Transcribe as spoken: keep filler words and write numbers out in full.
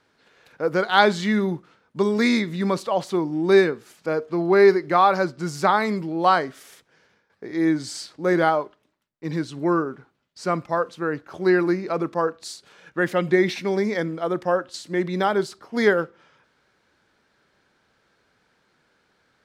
Uh, that as you believe, you must also live. That the way that God has designed life is laid out in His Word. Some parts very clearly, other parts very foundationally, and other parts maybe not as clear.